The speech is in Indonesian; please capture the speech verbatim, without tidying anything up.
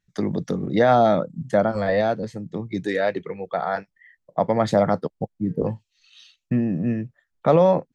Betul betul. Ya jarang lah ya tersentuh gitu ya di permukaan apa masyarakat umum gitu. Hmm, hmm. Kalau